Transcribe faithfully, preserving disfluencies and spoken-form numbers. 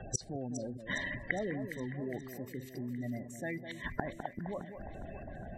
this form of going for a walk for fifteen minutes. So I, I, what